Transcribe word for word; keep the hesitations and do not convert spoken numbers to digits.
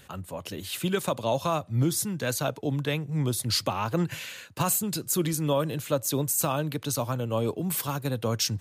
verantwortlich. Viele Verbraucher müssen deshalb umdenken, müssen sparen. Passend zu diesen neuen Inflationszahlen gibt es auch eine neue Umfrage der Deutschen